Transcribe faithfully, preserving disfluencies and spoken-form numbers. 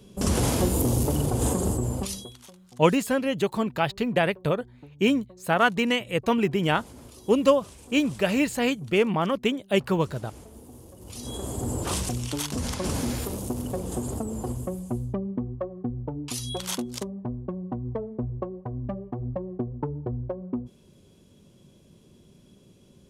ᱚᱰᱤᱥᱚᱱ ᱨᱮ ᱡᱚᱠᱷᱚᱱ casting director ᱤᱧ ᱥᱟᱨᱟ ᱫᱤᱱᱮ ᱮᱛᱚᱢ ᱞᱤᱫᱤᱧᱟ ᱩᱱᱫᱚ ᱤᱧ ᱜᱟᱹᱦᱤᱨ ᱥᱟᱹᱦᱤᱡ ᱵᱮᱼᱢᱟᱱᱚᱛᱤᱧ ᱟᱹᱭᱠᱟᱹᱣ ᱟᱠᱟᱫᱟ ᱾